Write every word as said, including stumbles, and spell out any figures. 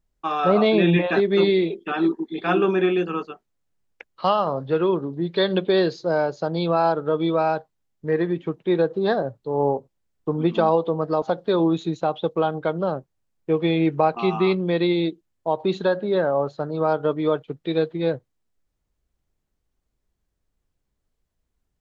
आ, नहीं अपने नहीं, लिए मेरी भी। टाइम निकाल लो मेरे लिए थोड़ा सा। हाँ जरूर, वीकेंड पे स- शनिवार रविवार मेरी भी छुट्टी रहती है, तो तुम भी हम्म, चाहो तो मतलब आ सकते हो, इस हिसाब से प्लान करना। क्योंकि बाकी हाँ दिन मेरी ऑफिस रहती है और शनिवार रविवार छुट्टी रहती है।